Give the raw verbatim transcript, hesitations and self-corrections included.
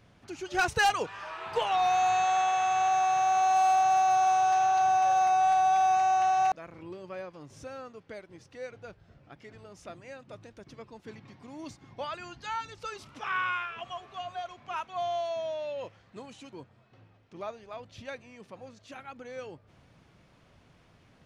Chute rasteiro! Gol! Darlan vai avançando, perna esquerda, aquele lançamento, a tentativa com Felipe Cruz. Olha o Jalisson, espalma, o goleiro Pablo! No chute. Do lado de lá o Thiaguinho, o famoso Thiago Abreu.